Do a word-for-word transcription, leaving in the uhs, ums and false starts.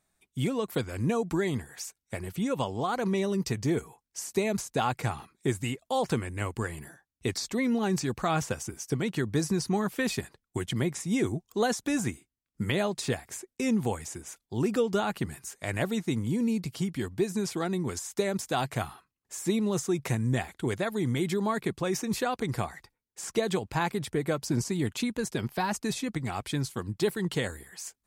You look for the no-brainers, and if you have a lot of mailing to do, Stamps dot com is the ultimate no-brainer. It streamlines your processes to make your business more efficient, which makes you less busy. Mail checks, invoices, legal documents, and everything you need to keep your business running with Stamps dot com. Seamlessly connect with every major marketplace and shopping cart. Schedule package pickups and see your cheapest and fastest shipping options from different carriers.